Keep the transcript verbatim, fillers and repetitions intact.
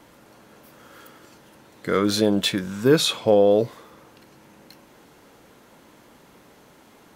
goes into this hole